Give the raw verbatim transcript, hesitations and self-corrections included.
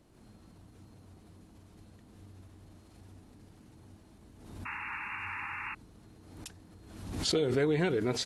So there we had it. That's